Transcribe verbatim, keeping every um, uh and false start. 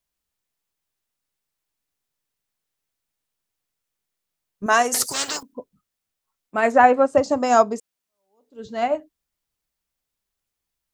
Mas quando mas aí vocês também observam outros, né?